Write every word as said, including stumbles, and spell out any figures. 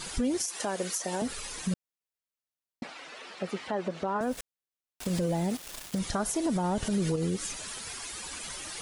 Prince taught himself as he felt the borrowed from the land and tossing about on the waves.